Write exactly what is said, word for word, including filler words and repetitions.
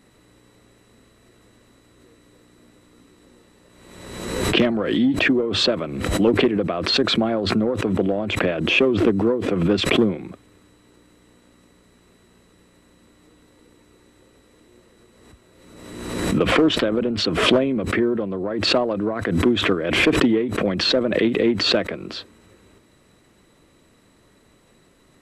Camera E two oh seven, located about six miles north of the launch pad, shows the growth of this plume. The first evidence of flame appeared on the right solid rocket booster at fifty-eight point seven eight eight seconds.